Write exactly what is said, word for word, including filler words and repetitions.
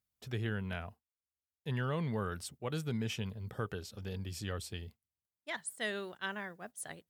to the here and now. In your own words, what is the mission and purpose of the N D C R C? Yeah, so on our website,